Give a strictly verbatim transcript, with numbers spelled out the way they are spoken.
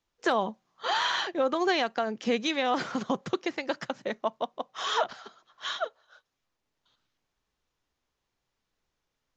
그쵸? 여동생이 약간 개기면 어떻게 생각하세요?